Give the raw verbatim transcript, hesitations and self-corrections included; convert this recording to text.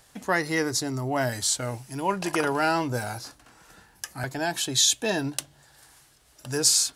right here that's in the way. So in order to get around that, I can actually spin this